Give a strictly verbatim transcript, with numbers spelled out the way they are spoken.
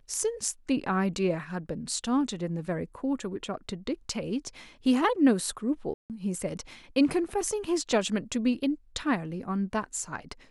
Since the idea had been started in the very quarter which ought to dictate, he had no scruple, he said, in confessing his judgment to be entirely on that side.